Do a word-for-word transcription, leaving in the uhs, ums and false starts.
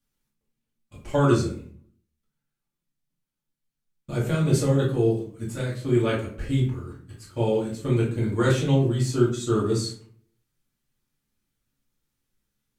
a partisan. I found this article, it's actually like a paper. It's called, it's from the Congressional Research Service.